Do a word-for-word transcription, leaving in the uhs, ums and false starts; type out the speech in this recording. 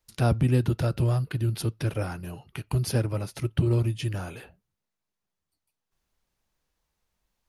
Stabile dotato anche di un sotterraneo, che conserva la struttura originale.